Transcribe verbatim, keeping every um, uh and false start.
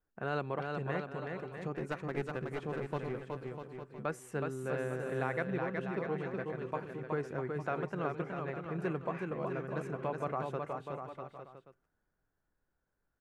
انا لما رحت هناك كانت شاطئ زحمه جدا، كانت شاطئ فاضيه. بس ال- اللي عجبني برضه شاطئ رومل ده، كان البحر فيه كويس قوي. انت عامه لما بتروح هناك تنزل البحر ولا من الناس اللي بتقعد بره على الشط؟